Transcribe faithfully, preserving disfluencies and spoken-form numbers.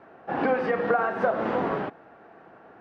Deuxième place.